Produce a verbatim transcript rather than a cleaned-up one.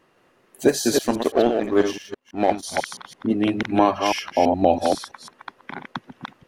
This is from the Old English "mos", meaning marsh or moss.